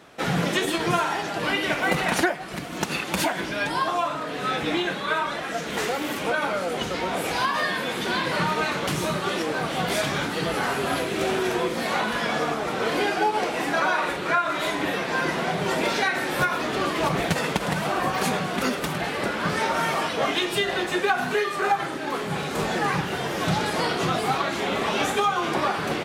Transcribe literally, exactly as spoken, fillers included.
继续过来，快一点，快一点！是。你不要，不要。Летит на тебя встречу!